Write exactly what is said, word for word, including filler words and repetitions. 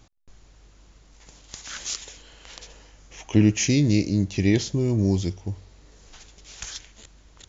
включи не интересную музыку